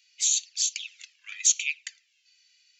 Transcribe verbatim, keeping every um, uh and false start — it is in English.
Steamed rice cake.